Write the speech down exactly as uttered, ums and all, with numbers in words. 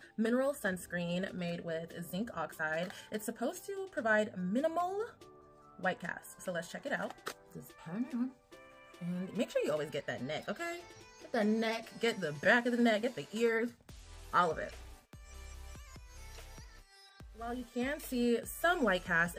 mineral sunscreen made with zinc oxide. It's supposed to provide minimal white cast. So let's check it out. Just turn it on. And make sure you always get that neck, okay? Get the neck, get the back of the neck, get the ears, all of it. While you can see some white cast,